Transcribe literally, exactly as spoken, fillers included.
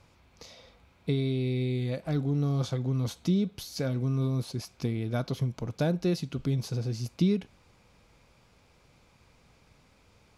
Eh, algunos, algunos tips, algunos este, datos importantes si tú piensas asistir.